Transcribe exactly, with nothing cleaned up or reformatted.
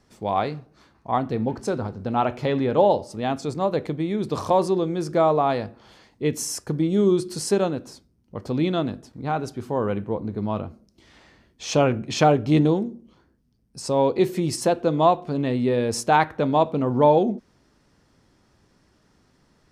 Why? Aren't they muktzah? They're not a keli at all. So the answer is no, they could be used. The chazul and mizga alaya. It could be used to sit on it or to lean on it. We had this before already, brought in the Gemara. Sharginu. So if he set them up and uh, stacked them up in a row,